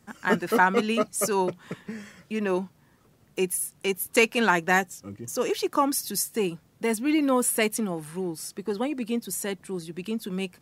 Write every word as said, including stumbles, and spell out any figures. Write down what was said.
and the family. So, you know, it's it's taken like that. Okay. So if she comes to stay, there's really no setting of rules, because when you begin to set rules, you begin to make